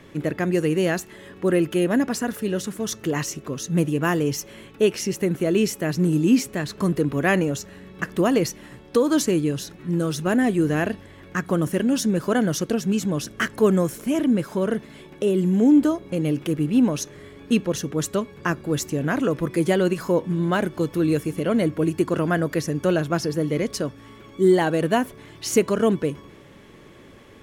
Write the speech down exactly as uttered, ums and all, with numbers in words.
Intercambio de ideas por el que van a pasar filósofos clásicos, medievales, existencialistas, nihilistas, contemporáneos, actuales. Todos ellos nos van a ayudar a conocernos mejor a nosotros mismos, a conocer mejor el mundo en el que vivimos y, por supuesto, a cuestionarlo, porque ya lo dijo Marco Tulio Cicerón, el político romano que sentó las bases del derecho. La verdad se corrompe.